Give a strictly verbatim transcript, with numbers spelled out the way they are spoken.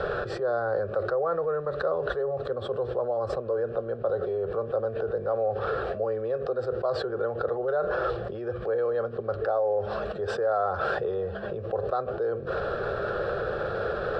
En Talcahuano con el mercado creemos que nosotros vamos avanzando bien también para que prontamente tengamos movimiento en ese espacio que tenemos que recuperar y después obviamente un mercado que sea eh, importante.